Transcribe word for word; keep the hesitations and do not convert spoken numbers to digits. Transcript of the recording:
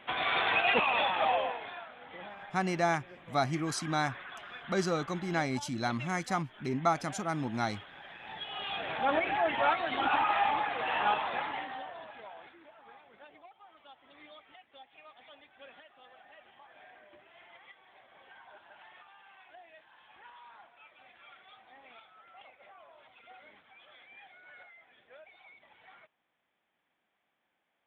Haneda và Hiroshima. Bây giờ công ty này chỉ làm hai trăm đến ba trăm suất ăn một ngày.